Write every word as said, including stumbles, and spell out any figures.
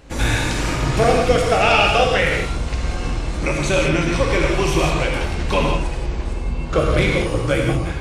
Pronto estará a tope. Profesor, nos dijo que lo puso a prueba. ¿Cómo? Conmigo, Damon.